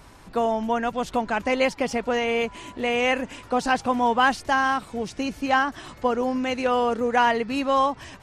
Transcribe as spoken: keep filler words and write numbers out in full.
Con, bueno, pues con carteles que se puede leer cosas como basta, justicia, por un medio rural vivo,